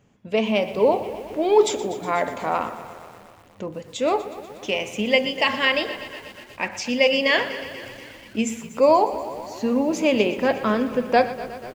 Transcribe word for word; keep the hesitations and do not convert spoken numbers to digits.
वह तो पूंछ उखाड़ था। तो बच्चों, कैसी लगी कहानी? अच्छी लगी ना? इसको शुरू से लेकर अंत तक